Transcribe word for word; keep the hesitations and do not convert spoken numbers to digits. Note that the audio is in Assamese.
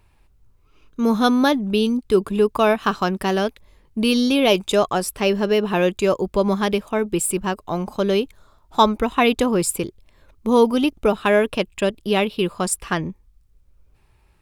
মুহাম্মাদ বিন তুঘলুকৰ শাসনকালত দিল্লী ৰাজ্য অস্থায়ীভাৱে ভাৰতীয় উপমহাদেশৰ বেছিভাগ অংশলৈ সম্প্ৰসাৰিত হৈছিল, ভৌগোলিক প্ৰসাৰৰ ক্ষেত্ৰত ইয়াৰ শীৰ্ষস্থান।